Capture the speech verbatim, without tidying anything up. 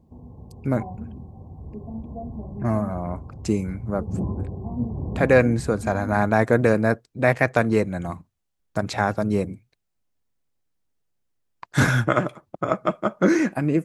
มันอ๋อจริงแบบถ้าเดินสวนสาธารณะได้ก็เดินได้ได้แค่ตอนเย็นนะเนาะตอนเช้าตอนเย็น อันนี้